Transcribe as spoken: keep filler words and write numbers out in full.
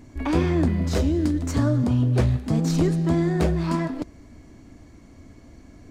And you told me that you've been